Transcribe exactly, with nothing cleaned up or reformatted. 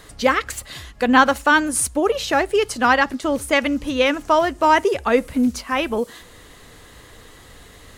Jacks, got another fun sporty show for you tonight up until seven p.m, followed by the Open Table.